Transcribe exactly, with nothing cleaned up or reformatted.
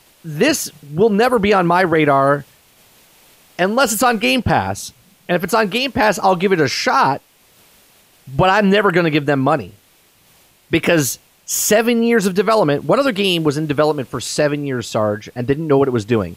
this will never be on my radar unless it's on Game Pass. And if it's on Game Pass, I'll give it a shot, but I'm never going to give them money. Because seven years of development, what other game was in development for seven years, Sarge, and didn't know what it was doing?